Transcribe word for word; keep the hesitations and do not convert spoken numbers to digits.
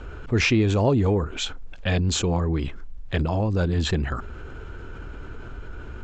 For she is all yours, and so are we, and all that is in her.